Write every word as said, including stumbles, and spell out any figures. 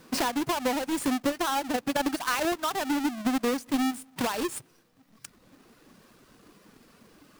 शादी था बहुत ही सिंपल था, घर पे था, because I would not have able to do those things twice.